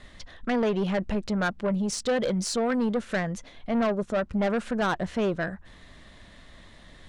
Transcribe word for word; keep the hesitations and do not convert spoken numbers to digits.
My lady had picked him up when he stood in sore need of friends, and Oglethorpe never forgot a favour.